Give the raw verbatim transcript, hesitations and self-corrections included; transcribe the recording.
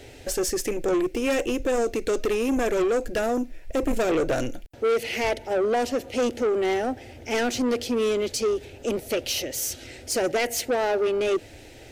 Στην πολιτεία είπε ότι το τριήμερο lockdown επιβάλλονταν. We've had a lot of people now out in the community infectious. So that's why we need